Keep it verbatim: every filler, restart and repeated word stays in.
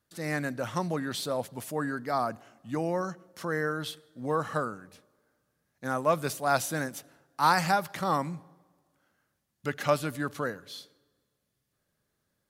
stand and to humble yourself before your God, your prayers were heard. And I love this last sentence. I have come because of your prayers.